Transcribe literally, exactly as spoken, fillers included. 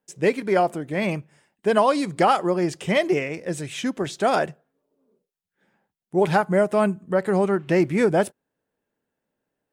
They could be off their game. Then all you've got really is Candier as a super stud. World Half Marathon record holder debut. That's